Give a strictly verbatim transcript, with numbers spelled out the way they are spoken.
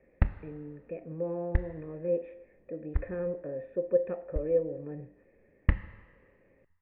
and get more knowledge to become a super top career woman.